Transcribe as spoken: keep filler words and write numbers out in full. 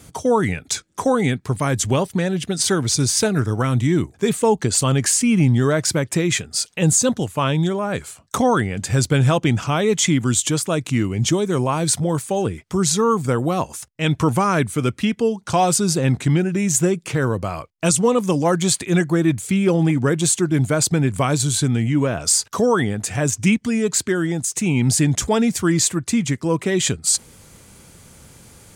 Corient. Corient provides wealth management services centered around you. They focus on exceeding your expectations and simplifying your life. Corient has been helping high achievers just like you enjoy their lives more fully, preserve their wealth, and provide for the people, causes, and communities they care about. As one of the largest integrated fee-only registered investment advisors in the U S, Corient has deeply experienced teams in twenty-three strategic locations.